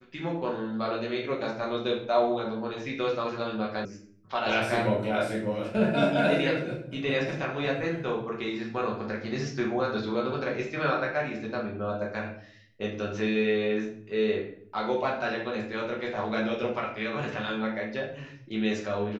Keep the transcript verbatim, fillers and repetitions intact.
último con un balón de micro, que hasta nos de octavo jugando con este y todos estamos en la misma cancha para sacar. Clásico, clásico. Y, y, tenía, y tenías que estar muy atento porque dices, bueno, ¿contra quiénes estoy jugando? Estoy jugando contra este, me va a atacar y este también me va a atacar. Entonces, eh, hago pantalla con este otro que está jugando otro partido cuando está en la misma cancha y me escabullo.